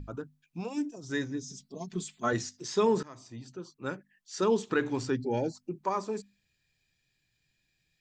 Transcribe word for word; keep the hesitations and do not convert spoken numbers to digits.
Muitas vezes esses próprios pais são os racistas, né? São os preconceituosos e passam